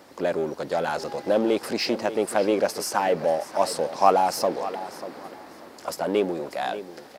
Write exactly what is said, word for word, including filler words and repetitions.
le róluk a gyalázatot. Nemrég frissíthetnénk fel végre ezt a szájba asszott halálszagot. Aztán némuljunk el.